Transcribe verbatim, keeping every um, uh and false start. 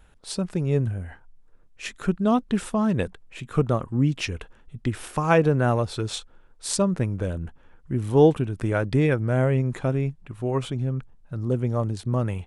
Something in her. She could not define it. She could not reach it. It defied analysis. Something, then, revolted at the idea of marrying Cutty, divorcing him, and living on his money.